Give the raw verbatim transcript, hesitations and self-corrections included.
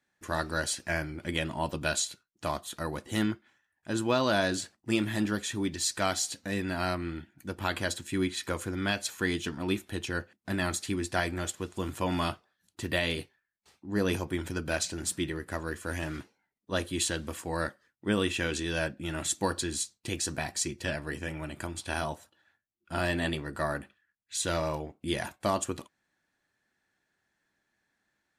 progress. And again, all the best thoughts are with him, as well as Liam Hendriks, who we discussed in um, the podcast a few weeks ago for the Mets, free agent relief pitcher, announced he was diagnosed with lymphoma today. Really hoping for the best and the speedy recovery for him. Like you said before, really shows you that, you know, sports is takes a backseat to everything when it comes to health uh, in any regard. So, yeah, thoughts with